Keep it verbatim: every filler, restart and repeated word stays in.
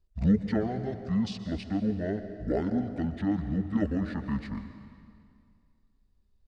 રોગચાળાના case ક્લસ્ટરોમાં viral culture યોગ્ય હોઈ શકે છે.